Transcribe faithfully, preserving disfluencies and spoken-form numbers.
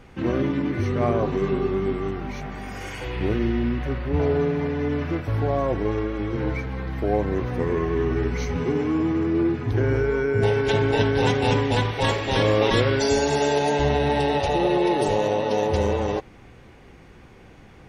Rain showers, rain to grow the flowers for her first bouquet.